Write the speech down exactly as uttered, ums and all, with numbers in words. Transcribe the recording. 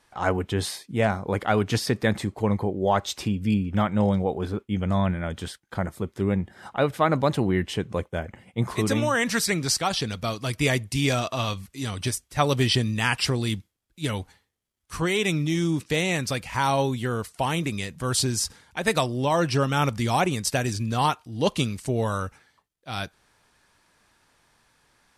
I would just, yeah, like I would just sit down to quote unquote watch T V, not knowing what was even on, and I'd just kind of flip through, and I would find a bunch of weird shit like that, including... It's a more interesting discussion about like the idea of, you know, just television naturally, you know, creating new fans, like how you're finding it versus, I think, a larger amount of the audience that is not looking for uh